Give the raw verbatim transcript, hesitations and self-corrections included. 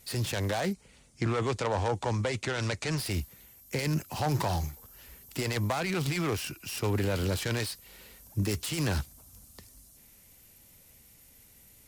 en Shanghái y luego trabajó con Baker and McKenzie en Hong Kong. Tiene varios libros sobre las relaciones de China